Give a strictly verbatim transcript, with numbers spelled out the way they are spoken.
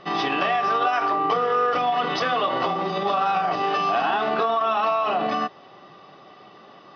She lands like a bird on a telephone wire. I'm gonna holler.